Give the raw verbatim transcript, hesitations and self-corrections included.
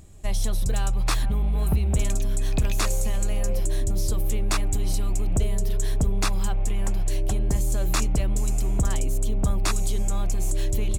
Fecha os brabo no movimento, processo é lento, no sofrimento, jogo dentro, no morro aprendo que nessa vida é muito mais que banco de notas. Feliz